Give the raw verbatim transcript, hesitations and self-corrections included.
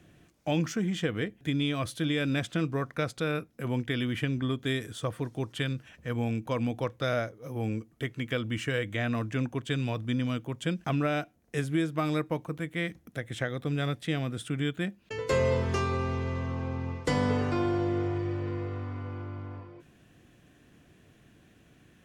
অংশ হিসেবে তিনি অস্ট্রেলিয়ার ন্যাশনাল ব্রডকাস্টার এবং টেলিভিশনগুলোতে সফর করছেন এবং কর্মকর্তা এবং টেকনিক্যাল বিষয়ে জ্ঞান অর্জন করছেন, মত বিনিময় করছেন। আমরা এসবিএস বাংলার পক্ষ থেকে তাকে স্বাগতম জানাচ্ছি আমাদের স্টুডিওতে।